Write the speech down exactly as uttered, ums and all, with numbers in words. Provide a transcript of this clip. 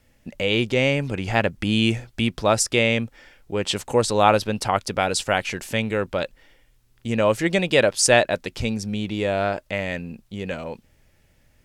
an A game, but he had a B, B plus game, which of course a lot has been talked about his fractured finger. But, you know, if you're going to get upset at the Kings media and, you know,